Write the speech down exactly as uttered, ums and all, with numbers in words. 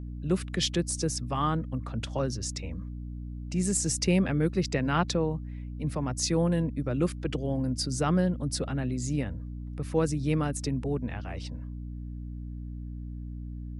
luftgestütztes Warn- und Kontrollsystem. Dieses System ermöglicht der NATO, Informationen über Luftbedrohungen zu sammeln und zu analysieren, bevor sie jemals den Boden erreichen.